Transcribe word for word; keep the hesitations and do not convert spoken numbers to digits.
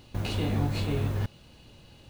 โอเคโอเค